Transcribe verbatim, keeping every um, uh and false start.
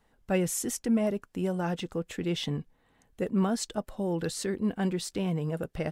by a systematic theological tradition that must uphold a certain understanding of a